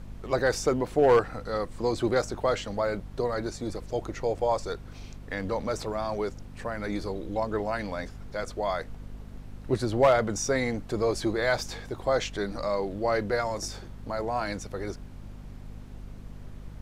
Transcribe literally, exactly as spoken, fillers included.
Like I said before, uh, for those who've asked the question, why don't I just use a flow control faucet and don't mess around with trying to use a longer line length? That's why. Which is why I've been saying to those who've asked the question, uh, why balance my lines if I can just